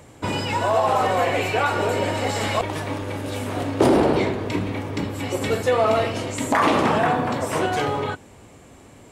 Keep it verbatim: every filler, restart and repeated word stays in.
Poleciał, Alex.